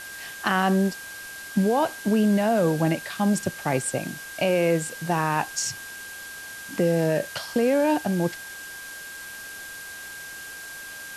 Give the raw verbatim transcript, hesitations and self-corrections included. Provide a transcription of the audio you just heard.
And what we know when it comes to pricing is that the clearer and more